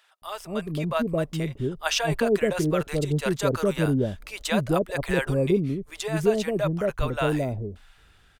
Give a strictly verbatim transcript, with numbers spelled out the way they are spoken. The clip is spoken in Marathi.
आज आज मन की मन की बातमध्ये बातमध्ये अशा एका अशा एका क्रीडा क्रीडा स्पर्धेची स्पर्धेची चर्चा चर्चा करूया, करूया की की ज्यात ज्यात आपल्या आपल्या खेळाडूंनी खेळाडूंनी विजयाचा विजयाचा झेंडा झेंडा फडकवला फडकवला आहे. आहे.